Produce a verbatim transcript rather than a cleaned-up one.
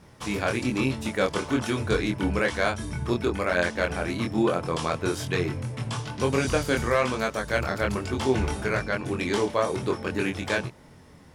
Di hari ini, jika berkunjung ke ibu mereka untuk merayakan Hari Ibu atau Mother's Day. Pemerintah federal mengatakan akan mendukung gerakan Uni Eropa untuk penyelidikan